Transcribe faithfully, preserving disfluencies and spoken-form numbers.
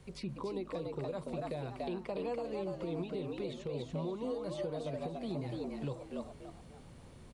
Chicone Calcográfica, encargada de imprimir el peso, moneda nacional argentina. Los